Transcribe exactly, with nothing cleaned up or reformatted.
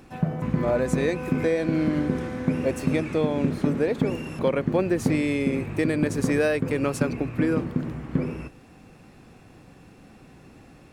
Me parece bien que estén exigiendo sus derechos. Corresponde si tienen necesidades que no se han cumplido.